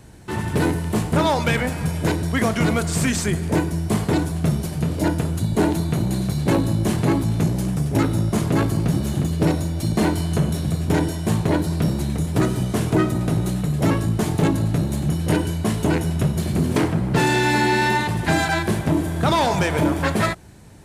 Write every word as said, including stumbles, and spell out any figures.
Come on, baby. We're gonna do the Mister C C. Come on, baby, now.